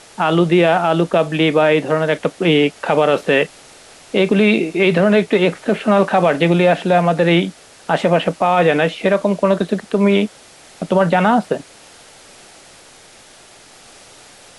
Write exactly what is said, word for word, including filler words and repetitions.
আলু দিয়া আলু কাবলি বা এই ধরনের একটা এই খাবার আছে। এগুলি এই ধরনের একটু এক্সেপশনাল খাবার যেগুলি আসলে আমাদের এই আশেপাশে পাওয়া যায় না, সেরকম কোনো কিছু কি তুমি তোমার জানা আছে?